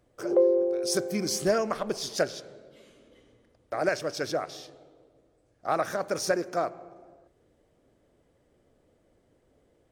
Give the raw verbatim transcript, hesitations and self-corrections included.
ستين سنة وما حبتش تشجع. علاش ما تشجعش؟ على خاطر سرقات.